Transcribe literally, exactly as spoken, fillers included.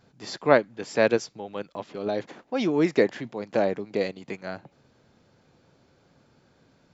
Describe the saddest moment of your life. Why you always get three pointer, I don't get anything ah?